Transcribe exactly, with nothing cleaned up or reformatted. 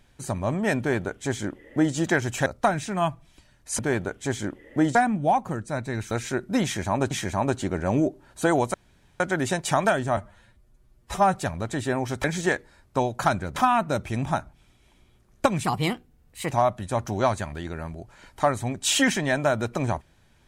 怎么面对的？这是危机，这是全。但是呢，对的，这是危机。Sam Walker 在这个时候是历史上的历史上的几个人物，所以我在在这里先强调一下，他讲的这些人物是全世界都看着他的评判。邓小平是他比较主要讲的一个人物，他是从七十年代的邓小平